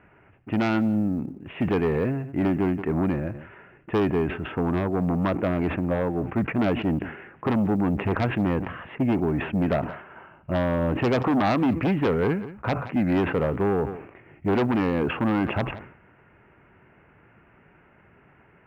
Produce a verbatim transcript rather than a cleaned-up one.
지난 시절의 일들 때문에 저에 대해서 서운하고 못마땅하게 생각하고 불편하신 그런 부분 제 가슴에 다 새기고 있습니다. 어, 제가 그 마음의 빚을 갚기 위해서라도 여러분의 손을 잡